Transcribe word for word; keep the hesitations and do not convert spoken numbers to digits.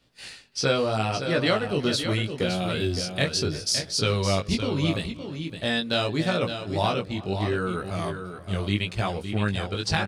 So, uh, so, yeah, the article uh, this yeah, the week, article this uh, week is uh, Exodus. Exodus. So, uh, people so, leaving. Uh, people leaving. And uh, we've and, had a uh, lot of people, people here, um, you know, leaving California, but it's happening